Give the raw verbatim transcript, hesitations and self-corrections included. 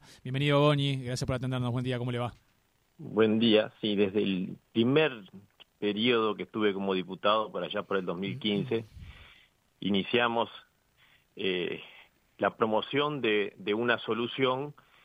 Bienvenido, Goni. Gracias por atendernos. Buen día. ¿Cómo le va? Buen día. Sí, desde el primer periodo que estuve como diputado, por allá por el dos mil quince, iniciamos eh, la promoción de, de una solución